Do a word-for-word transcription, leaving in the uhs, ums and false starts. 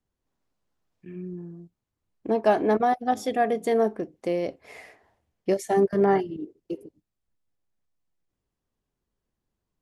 うん。なんか名前が知られてなくて、予算がない。